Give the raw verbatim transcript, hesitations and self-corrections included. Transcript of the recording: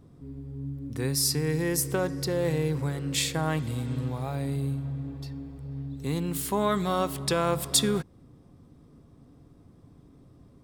This is the day when shining white, in form of dove to